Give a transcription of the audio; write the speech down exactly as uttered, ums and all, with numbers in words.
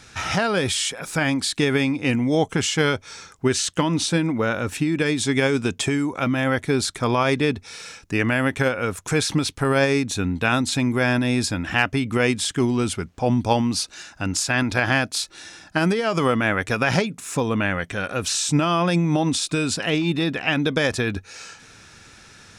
Hellish Thanksgiving in Waukesha, Wisconsin, where a few days ago the two Americas collided. The America of Christmas parades and dancing grannies and happy grade schoolers with pom-poms and Santa hats. And the other America, the hateful America of snarling monsters aided and abetted